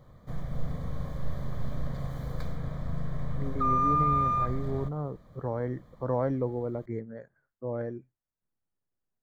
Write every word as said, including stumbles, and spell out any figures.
Lazy नहीं है भाई, वो ना रॉयल रॉयल लोगो वाला गेम है। रॉयल।